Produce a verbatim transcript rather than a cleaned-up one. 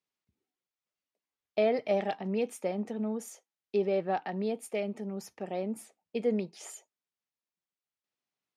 El era amiez denter nus e veva amiez denter nus parents ed amitgs.